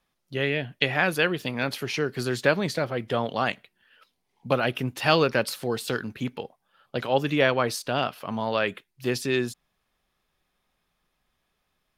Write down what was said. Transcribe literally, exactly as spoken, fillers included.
Yeah, yeah. It has everything, that's for sure, 'cause there's definitely stuff I don't like, but I can tell that that's for certain people. Like, all the DIY stuff, I'm all like, "This is"